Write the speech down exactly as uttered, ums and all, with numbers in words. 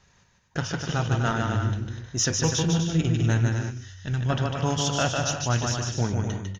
Kaffaklaban Island is approximately inland and about across at its widest point.